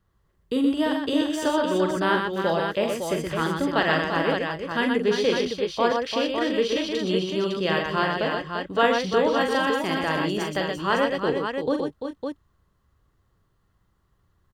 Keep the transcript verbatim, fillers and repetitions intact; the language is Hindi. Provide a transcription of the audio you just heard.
इंडिया एक सौ रोडमैप फॉर एस सिद्धांतों पर आधारित खंड विशिष्ट और क्षेत्र विशिष्ट नीतियों के आधार पर वर्ष दो हजार सैंतालीस तक भारत को